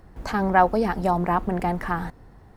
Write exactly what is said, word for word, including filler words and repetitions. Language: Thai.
ทางเราก็อยากยอมรับเหมือนกันค่ะ